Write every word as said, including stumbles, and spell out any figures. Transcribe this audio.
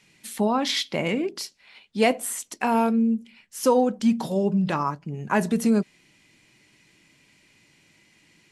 vorstellt, jetzt ähm, so die groben Daten, also beziehungsweise